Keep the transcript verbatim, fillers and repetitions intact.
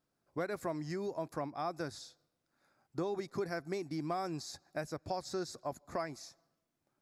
whether from you or from others, though we could have made demands as apostles of Christ,